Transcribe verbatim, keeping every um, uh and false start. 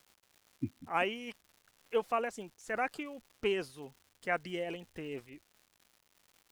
Aí eu falei assim, será que o peso que a de Ellen teve